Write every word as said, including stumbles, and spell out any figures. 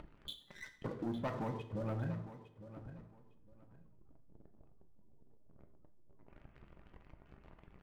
os pacotes dela, né?